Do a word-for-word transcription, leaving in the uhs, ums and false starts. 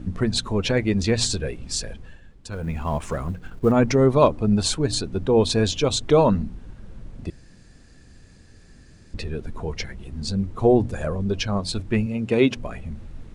Prince Korchagin's yesterday, he said, turning half round, when I drove up and the Swiss at the door says, just gone. At the Korchagins and called there on the chance of being engaged by him.